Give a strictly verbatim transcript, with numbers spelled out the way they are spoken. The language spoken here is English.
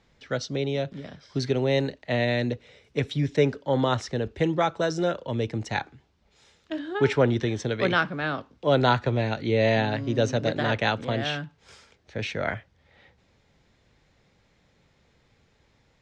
to WrestleMania. Yes. Who's going to win? And if you think Omos going to pin Brock Lesnar or make him tap. Uh-huh. Which one do you think it's going to be? Or knock him out. Or knock him out, yeah. Mm, he does have that, that knockout punch. Yeah. For sure.